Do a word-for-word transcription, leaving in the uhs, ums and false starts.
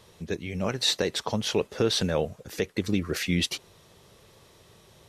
that United States consulate personnel effectively refused him.